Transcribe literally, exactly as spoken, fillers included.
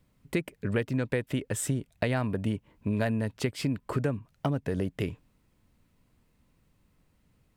ꯇꯤꯛ ꯔꯦꯇꯤꯅꯣꯄꯦꯊꯤ ꯑꯁꯤ ꯑꯌꯥꯝꯕꯗꯤ ꯉꯟꯅ ꯆꯦꯛꯁꯤꯟ ꯈꯨꯗꯝ ꯑꯃꯠꯇ ꯂꯩꯇꯦ꯫